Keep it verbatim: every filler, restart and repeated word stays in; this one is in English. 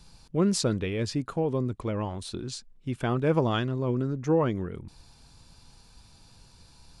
One Sunday, as he called on the Clarences, he found Eveline alone in the drawing-room.